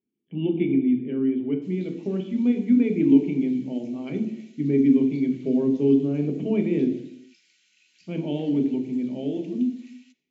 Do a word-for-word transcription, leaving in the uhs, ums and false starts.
looking in these areas with me. And of course, you may you may be looking in all nine. You may be looking in four of those nine. The point is, I'm always looking in all of them.